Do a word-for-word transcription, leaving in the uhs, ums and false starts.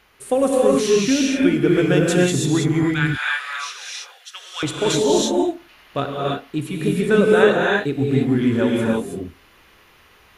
Follow-through should be the momentum to bring you back. It's not always possible, but uh, if you can develop that, it will be really helpful.